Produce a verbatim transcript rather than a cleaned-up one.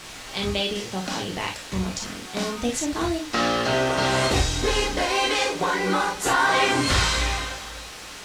and maybe they'll call you back one more time. And thanks for calling. Me, baby, one more time.